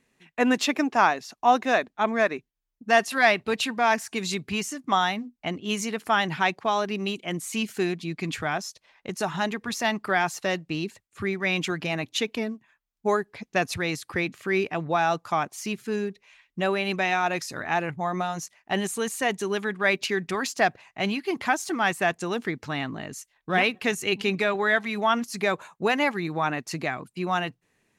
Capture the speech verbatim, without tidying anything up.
And the chicken thighs, all good. I'm ready. That's right. ButcherBox gives you peace of mind and easy to find high quality meat and seafood you can trust. It's one hundred percent grass-fed beef, free-range organic chicken, pork that's raised crate-free, and wild-caught seafood. No antibiotics or added hormones. And as Liz said, delivered right to your doorstep. And you can customize that delivery plan, Liz, right? Because it can go wherever you want it to go, whenever you want it to go. If you want it